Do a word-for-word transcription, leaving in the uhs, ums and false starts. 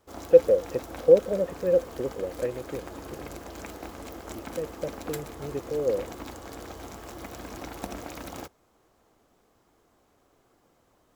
ちょっと口頭の説明だとすごく分かりにくいんですけど、実際使ってみると